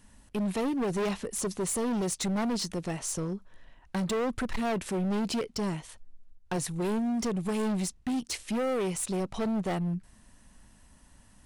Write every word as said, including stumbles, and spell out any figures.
In vain were the efforts of the sailors to manage the vessel, and all prepared for immediate death, as wind and waves beat furiously upon them.